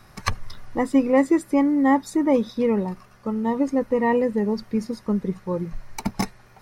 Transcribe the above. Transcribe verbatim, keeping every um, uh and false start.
Las iglesias tienen ábside y girola, con naves laterales de dos pisos con triforio.